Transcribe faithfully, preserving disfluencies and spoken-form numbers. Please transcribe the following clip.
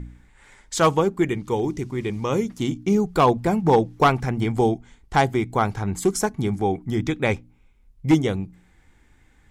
So với quy định cũ thì quy định mới chỉ yêu cầu cán bộ hoàn thành nhiệm vụ thay vì hoàn thành xuất sắc nhiệm vụ như trước đây. Ghi nhận